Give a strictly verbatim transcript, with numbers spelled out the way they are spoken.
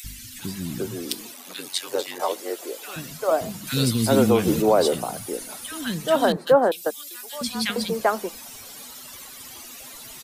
就是就是一个调节点。对，那个时候是意外的发现啊，就很就很就很神奇。不过相信相信。